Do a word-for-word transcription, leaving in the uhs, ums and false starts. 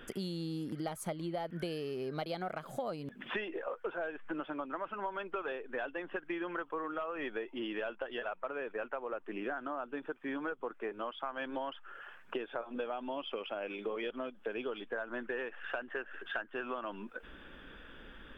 y la salida de Mariano Rajoy. Sí, o sea, este, nos encontramos en un momento de, de alta incertidumbre por un lado y de, y de alta y a la par de, de alta volatilidad, ¿no? Alta incertidumbre porque no sabemos qué es a dónde vamos, o sea, el gobierno, te digo, literalmente Sánchez Sánchez lo nombró.